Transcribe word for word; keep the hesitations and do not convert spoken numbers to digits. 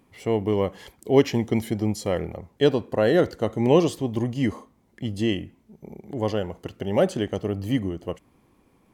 Все было очень конфиденциально. Этот проект, как и множество других идей уважаемых предпринимателей, которые двигают вообще